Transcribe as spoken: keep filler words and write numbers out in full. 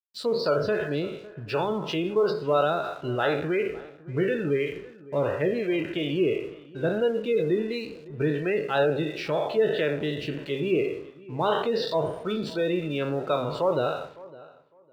सो सड़सठ में John chambers द्वारा लाइट वेट, मिडिल वेट और हैवी वेट के लिए लंदन के लिली ब्रिज में आयोजित शौकिया चैंपियनशिप के लिए मार्किस ऑफ क्वींसबेरी नियमों का मसौदा